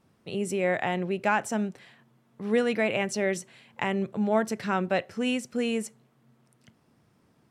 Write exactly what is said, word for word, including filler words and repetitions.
easier. And we got some really great answers and more to come. But please, please